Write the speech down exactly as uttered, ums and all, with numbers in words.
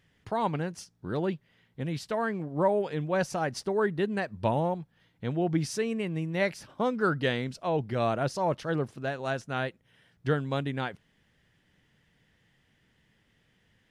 prominence, really, in a starring role in West Side Story. Didn't that bomb? And will be seen in the next Hunger Games. Oh, God, I saw a trailer for that last night during Monday Night